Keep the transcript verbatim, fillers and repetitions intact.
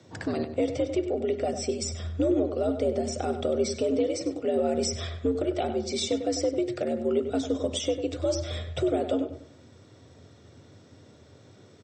თქმენ ერთ-ერთი პუბლიკაციის ნუ მოკლავ დედას ავტორის გენდერის მკვლევარის ნუკრი ტაბიძის შეფასებით კრებული პასუხობს შეკითხვას თუ რატომ